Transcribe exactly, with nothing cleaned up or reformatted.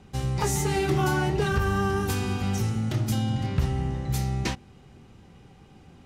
I say why not?